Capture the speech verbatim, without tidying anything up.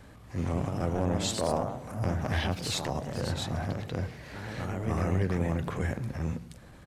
You know, I want to stop. I have to stop this. I have to. I really want to quit. And